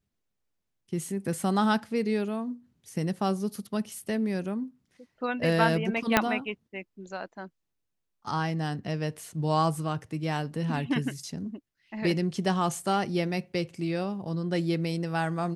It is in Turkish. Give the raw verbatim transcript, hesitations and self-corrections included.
Kesinlikle sana hak veriyorum. Seni fazla tutmak istemiyorum. Sorun değil. Ben Ee, de bu yemek yapmaya konuda geçecektim zaten. aynen evet boğaz vakti geldi herkes için. Evet. Benimki de hasta yemek bekliyor. Onun da yemeğini vermem